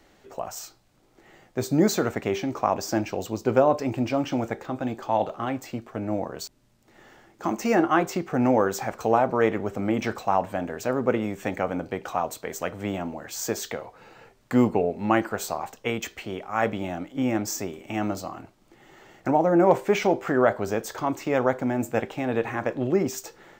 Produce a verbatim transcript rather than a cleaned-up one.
plus. This new certification, Cloud Essentials, was developed in conjunction with a company called ITpreneurs. CompTIA and ITpreneurs have collaborated with the major cloud vendors, everybody you think of in the big cloud space, like VMware, Cisco, Google, Microsoft, H P, I B M, E M C, Amazon. And while there are no official prerequisites, CompTIA recommends that a candidate have at least